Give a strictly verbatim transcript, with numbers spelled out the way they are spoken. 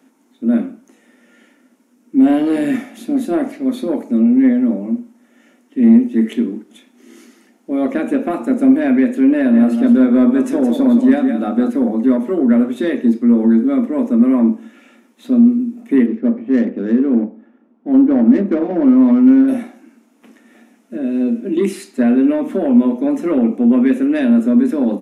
Sådär. Men eh, som sagt, vad saknaden är enorm. Det är inte klokt. Och jag kan inte fatta att de här veterinärerna ska behöva betala sånt jävla betalt. Jag frågade försäkringsbolaget, men jag pratade med dem som Felix var försäkrade i då. Om de inte har någon eh, lista eller någon form av kontroll på vad veterinärerna tar betalt